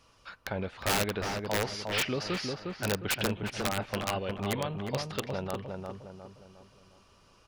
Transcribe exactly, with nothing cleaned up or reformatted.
Keine Frage des Ausschlusses einer bestimmten Zahl von Arbeitnehmern aus Drittländern.